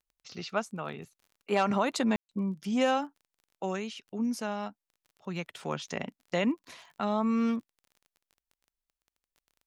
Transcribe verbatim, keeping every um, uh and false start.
was Neues. Ja, und heute möchten wir euch unser Projekt vorstellen. Denn ähm,